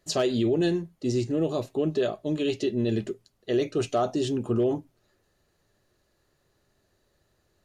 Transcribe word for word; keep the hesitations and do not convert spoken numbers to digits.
Zwei Ionen, die sich nur noch aufgrund der ungerichteten elektro- elektrostatischen Coulomb